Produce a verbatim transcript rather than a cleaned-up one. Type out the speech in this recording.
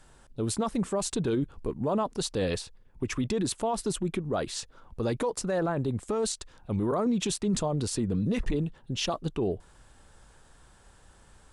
There was nothing for us to do but run up the stairs, which we did as fast as we could race, but they got to their landing first and we were only just in time to see them nip in and shut the door.